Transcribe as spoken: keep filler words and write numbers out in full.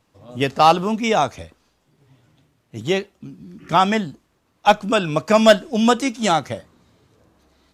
ये तालिबों की आँख है, ये कामिल अकमल मकम्मल उम्मती की आँख है।